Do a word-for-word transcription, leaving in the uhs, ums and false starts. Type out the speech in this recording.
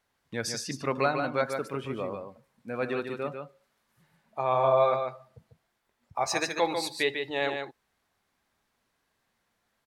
Měl jsi s tím problém, nebo jak jsi to prožíval? Nevadilo ti to? Uh, asi teďkom zpětně